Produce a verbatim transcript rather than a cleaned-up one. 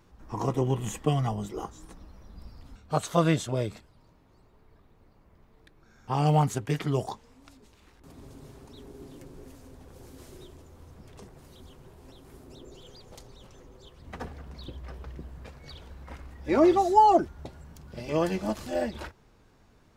I got a wooden spoon I was lost. That's for this week. All I want's a bit of luck. You only got one? You only got three.